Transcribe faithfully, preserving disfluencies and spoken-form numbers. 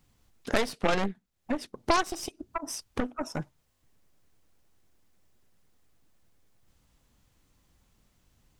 É spoiler. É spo- Passa sim, passa. Pode passar.